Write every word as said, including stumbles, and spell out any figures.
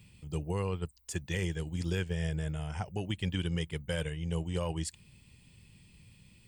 the world of today that we live in and uh, how, what we can do to make it better. You know, we always